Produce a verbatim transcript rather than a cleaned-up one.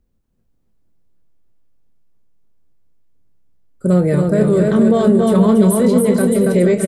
그러게요. 그래도 한번 경험이 있으시니까 좀 계획